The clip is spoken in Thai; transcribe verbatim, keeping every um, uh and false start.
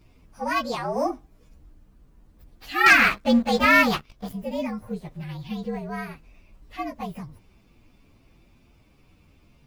เพราะว่าเดี๋ยวถ้าเป็นไปได้อ่ะเดี๋ยวฉันจะได้ลองคุยกับนายให้ด้วยว่าถ้าเราไปสอง